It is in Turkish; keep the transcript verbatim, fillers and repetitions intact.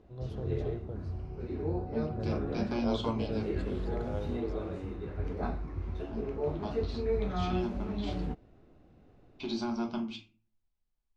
Ondan sonra şey yaparız. Daha sonra da şey yaparız. Prizden zaten bir